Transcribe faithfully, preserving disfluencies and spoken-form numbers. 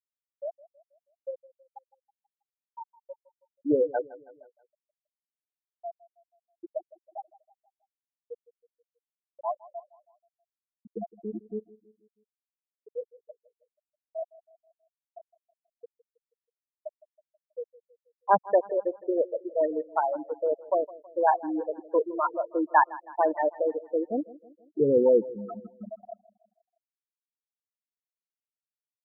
aspect of the spirit that you very much find, but there are points throughout the year that you thought you might not read that playing outside the season? Yeah, there was.